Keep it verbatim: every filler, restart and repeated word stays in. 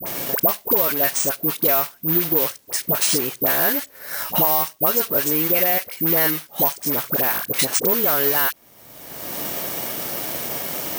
akkor lesz a kutya nyugodt a sétán, ha azok az ingerek nem hatnak rá. És ezt onnan lát.